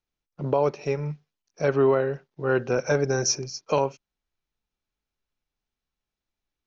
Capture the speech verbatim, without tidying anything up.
About him, everywhere, were the evidences of